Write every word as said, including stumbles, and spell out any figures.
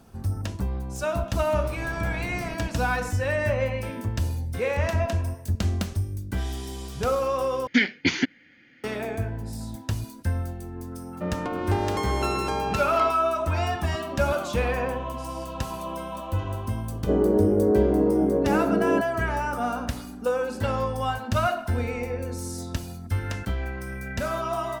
So plug your ears, I say, yeah. No chairs. No women, no chairs. Now Bananarama lures no one but queers. No